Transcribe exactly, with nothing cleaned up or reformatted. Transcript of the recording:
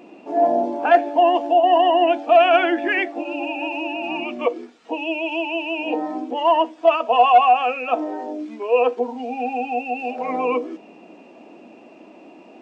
Cette chanson que j'écoute, tout dans sa balle me trouble.